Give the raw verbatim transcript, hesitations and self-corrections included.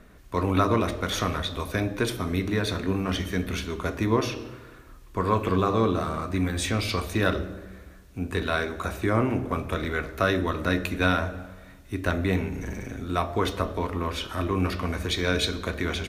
Por un lado, las personas, docentes, familias, alumnos y centros educativos. Por otro lado, la dimensión social de la educación en cuanto a libertad, igualdad, equidad y también eh, la apuesta por los alumnos con necesidades educativas especiales.